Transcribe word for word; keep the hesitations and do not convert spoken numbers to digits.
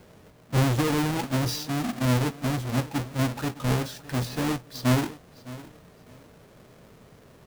Nous aurions ainsi une réponse beaucoup plus précoce que celle qui est